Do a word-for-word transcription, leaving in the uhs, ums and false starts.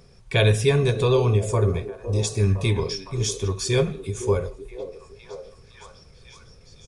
Carecían de todo uniforme, distintivos, instrucción y fuero.